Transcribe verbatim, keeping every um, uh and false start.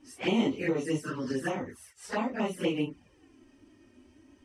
and irresistible desserts. Start by saving